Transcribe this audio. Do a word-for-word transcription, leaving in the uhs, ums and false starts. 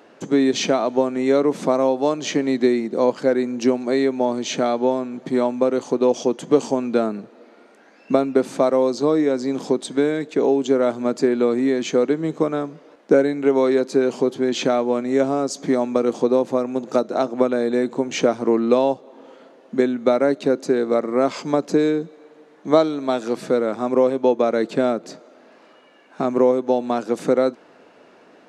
به شعبانیه رو فراوان شنیده اید. آخرین جمعه ماه شعبان پیامبر خدا خطبه خوندن. من به فرازهایی از این خطبه که اوج رحمت الهی اشاره می کنم. در این روایت خطبه شعبانیه هست پیامبر خدا فرمود قد اقبل الیکم شهر الله بالبرکت و الرحمت و المغفره، همراه با برکت، همراه با مغفرت.